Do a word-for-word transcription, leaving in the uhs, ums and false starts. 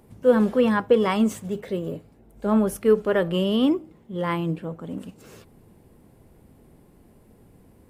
तो हमको यहाँ पे लाइंस दिख रही है, तो हम उसके ऊपर अगेन लाइन ड्रॉ करेंगे।